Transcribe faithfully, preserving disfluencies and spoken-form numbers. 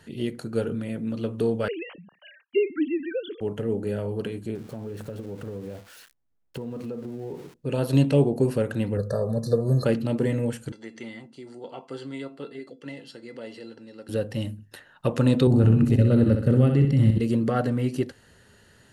एक घर में मतलब दो भाई सपोर्टर हो गया और एक कांग्रेस का सपोर्टर हो गया, तो मतलब वो राजनेताओं को कोई फर्क नहीं पड़ता, मतलब उनका इतना ब्रेन वॉश कर देते हैं कि वो आपस में अप, एक अपने सगे भाई से लड़ने लग जाते हैं। अपने तो घर उनके अलग अलग करवा देते हैं, लेकिन बाद में एक ही